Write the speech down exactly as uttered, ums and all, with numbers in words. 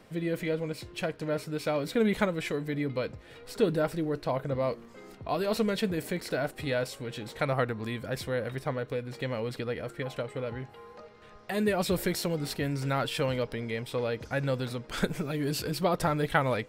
video if you guys want to check the rest of this out. It's going to be kind of a short video, but still definitely worth talking about. Uh, they also mentioned they fixed the F P S, which is kind of hard to believe. I swear, every time I play this game, I always get like F P S drops, whatever. And they also fixed some of the skins not showing up in game. So like, I know there's a like it's, it's about time they kind of like